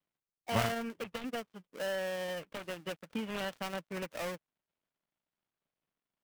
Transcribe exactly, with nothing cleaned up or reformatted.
Um, ik denk dat het, uh, kijk, de, de verkiezingen gaan natuurlijk ook